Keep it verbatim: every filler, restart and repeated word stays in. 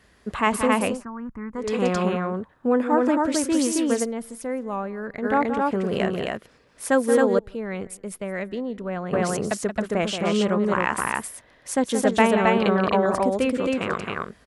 Passing hastily through the town, one hardly perceives where the necessary lawyer and doctor can live. So little appearance is there of any dwellings of the professional middle class, such as abound in an old cathedral town.